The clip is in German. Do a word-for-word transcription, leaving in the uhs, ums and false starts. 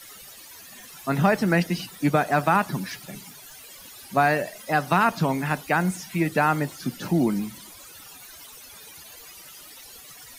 Und heute möchte ich über Erwartung sprechen, weil Erwartung hat ganz viel damit zu tun,